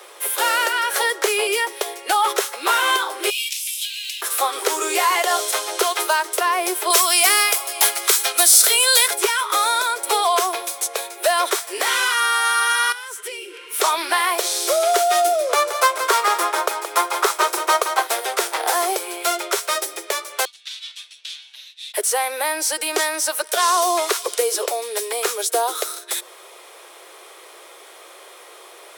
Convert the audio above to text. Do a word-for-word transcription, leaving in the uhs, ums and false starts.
Vragen die je normaal niet. Van hoe doe jij dat? Tot waar twijfel jij? Misschien ligt jouw antwoord wel naast die van mij. Het zijn mensen die mensen vertrouwen op deze ondernemersdag.